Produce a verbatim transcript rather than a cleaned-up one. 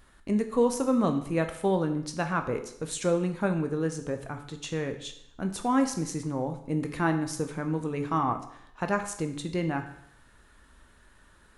In the course of a month he had fallen into the habit of strolling home with Elizabeth after church, and twice Missus North, in the kindness of her motherly heart, had asked him to dinner.